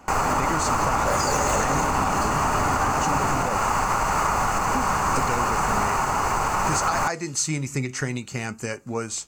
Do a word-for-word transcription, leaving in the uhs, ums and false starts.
bigger surprise than the Dover for me. Because I, I didn't see anything at training camp that was